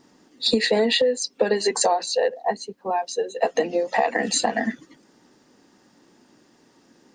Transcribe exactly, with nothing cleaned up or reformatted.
He finishes, but is exhausted, as he collapses at the New Pattern Center.